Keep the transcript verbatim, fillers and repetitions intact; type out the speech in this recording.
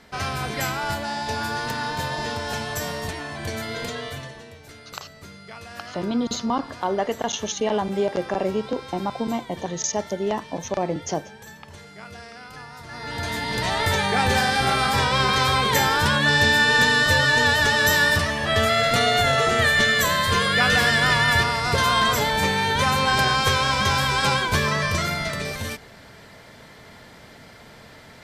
Feminismoak aldaketa sozial handiak ekarri ditu emakume eta gizateria osoarentzat.